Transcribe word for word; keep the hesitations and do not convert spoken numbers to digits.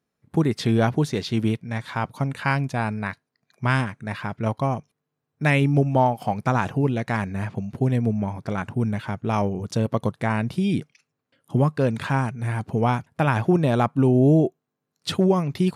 ผู้ติดเชื้อผู้เสียชีวิตนะครับค่อนข้างจะหนักมากนะครับแล้วก็ในมุมมองของตลาดหุ้นละกันนะผมพูดในมุมมองของตลาดหุ้นนะครับเราเจอปรากฏการณ์ที่ผมว่าเกินคาดนะครับเพราะว่าตลาดหุ้นเนี่ยรับรู้ช่วงที่